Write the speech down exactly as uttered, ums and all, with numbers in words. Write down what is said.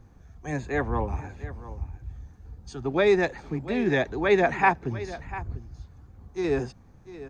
man is ever alive. So the way that we do that, the way that happens is